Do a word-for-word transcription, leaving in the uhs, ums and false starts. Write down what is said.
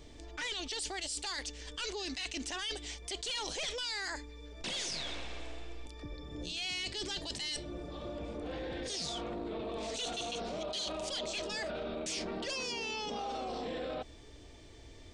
I know just where to start. I'm going back in time to kill Hitler! Yeah, good luck with that. Eat foot, Hitler!